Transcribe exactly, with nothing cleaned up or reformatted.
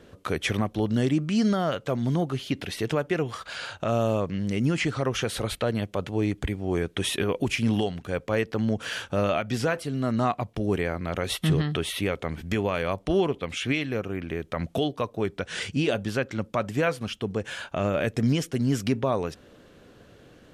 черноплодная рябина, там много хитростей. Это, во-первых, не очень хорошее срастание подвоя и привоя, то есть очень ломкое, поэтому обязательно на опоре она растет. Угу. То есть я там вбиваю опору, там швеллер или там кол какой-то, и обязательно подвязано, чтобы это место не сгибалось.